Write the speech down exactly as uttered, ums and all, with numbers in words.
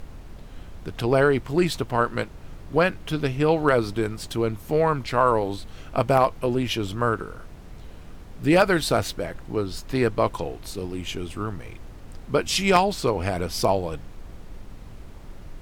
The Tulare Police Department went to the Hill residence to inform Charles about Alicia's murder. The other suspect was Thea Buchholz, Alicia's roommate, but she also had a solid